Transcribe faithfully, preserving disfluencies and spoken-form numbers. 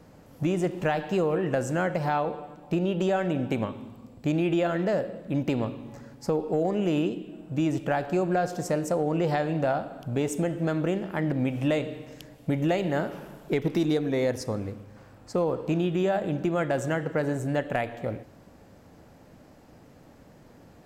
This tracheole does not have ctenidia and intima. Ctenidia and intima. So only these tracheoblast cells are only having the basement membrane and midline. Midline epithelium layers only. So ctenidia, intima does not present in the tracheole.